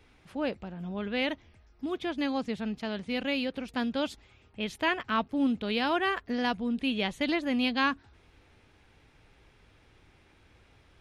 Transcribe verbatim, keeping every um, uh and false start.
fue para no volver. Muchos negocios han echado el cierre y otros tantos están a punto. Y ahora la puntilla se les deniega